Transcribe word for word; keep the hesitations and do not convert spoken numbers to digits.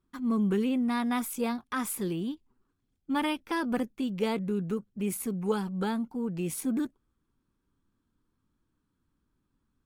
membeli nanas yang asli, mereka bertiga duduk di sebuah bangku di sudut